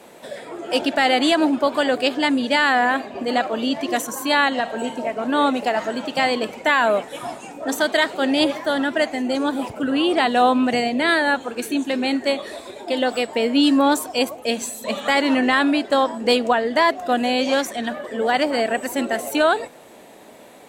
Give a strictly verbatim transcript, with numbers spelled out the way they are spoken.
Equipararíamos un poco lo que es la mirada de la política social, la política económica, la política del Estado. Nosotras con esto no pretendemos excluir al hombre de nada, porque simplemente que lo que pedimos es, es estar en un ámbito de igualdad con ellos en los lugares de representación